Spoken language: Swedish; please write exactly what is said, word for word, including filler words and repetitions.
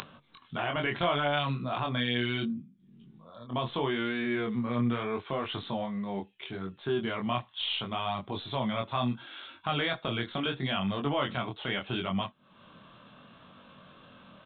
Nej, men det är klart, han är ju, man såg ju under försäsong och tidigare matcherna på säsongen att han, han letade liksom lite grann, och det var ju kanske tre, fyra matcher